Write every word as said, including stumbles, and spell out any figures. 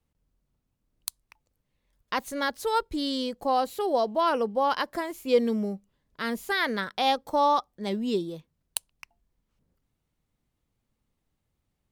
Atenatoɔ pii kɔɔ so wɔ bɔɔlobɔ akansie no mu ansa na ɛrekɔ n'awieeɛ.